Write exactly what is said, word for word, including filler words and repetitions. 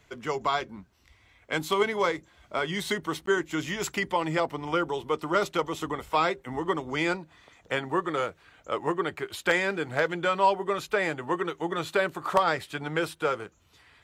of Joe Biden. And so anyway, uh, you super spirituals, you just keep on helping the liberals, but the rest of us are going to fight, and we're going to win, and we're going to uh, we're going to stand, and having done all, we're going to stand, and we're going to we're going to stand for Christ in the midst of it.